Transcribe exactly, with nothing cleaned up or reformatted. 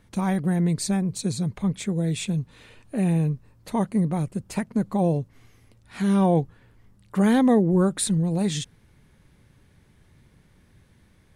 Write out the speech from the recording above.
diagramming sentences and punctuation and talking about the technical, how grammar works in relation